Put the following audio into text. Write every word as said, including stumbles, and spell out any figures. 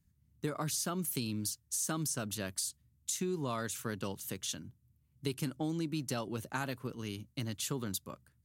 There are some themes, some subjects, too large for adult fiction. They can only be dealt with adequately in a children's book.